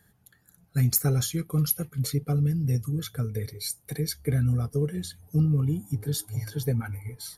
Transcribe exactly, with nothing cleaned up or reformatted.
La instal·lació consta principalment de dues calderes, tres granuladores, un molí i tres filtres de mànegues.